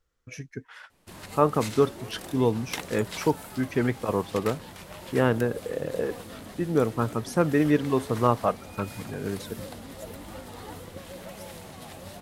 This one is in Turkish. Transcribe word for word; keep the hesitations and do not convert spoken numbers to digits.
Çünkü kankam dört buçuk yıl olmuş. E, çok büyük emek var ortada. Yani e, bilmiyorum kankam. Sen benim yerimde olsan ne yapardın kankam, yani öyle söyleyeyim.